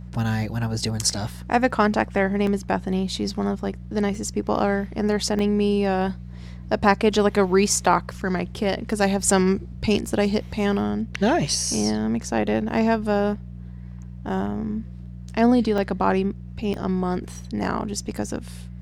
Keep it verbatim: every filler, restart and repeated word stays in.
when I when I was doing stuff. I have a contact there. Her name is Bethany. She's one of like the nicest people ever, and they're sending me uh, a package of like a restock for my kit because I have some paints that I hit pan on. Nice. Yeah, I'm excited. I have a um, I only do like a body paint a month now just because of